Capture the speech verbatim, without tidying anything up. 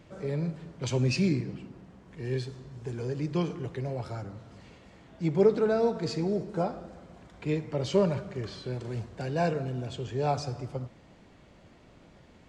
en los homicidios, que es de los delitos los que no bajaron. Y por otro lado, que se busca que personas que se reinstalaron en la sociedad satisfactoriamente